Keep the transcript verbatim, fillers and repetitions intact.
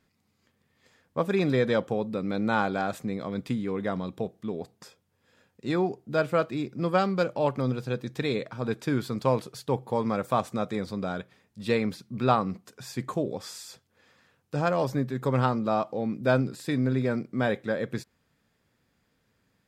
Varför inleder jag podden med en närläsning av en tio år gammal poplåt? Jo, därför att i november arton trettiotre hade tusentals stockholmare fastnat i en sån där James Blunt-psykos. Det här avsnittet kommer handla om den synnerligen märkliga episoden.